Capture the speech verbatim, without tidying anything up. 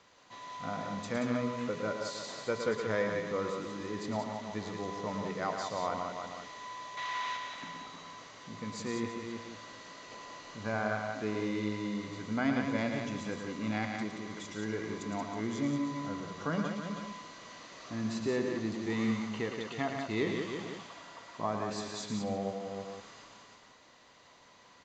uh, internally, but that's, that's okay because it's not visible from the outside. You can see that the, so the main advantage is that the inactive extruder is not oozing over the print, and instead it is being kept capped here by this small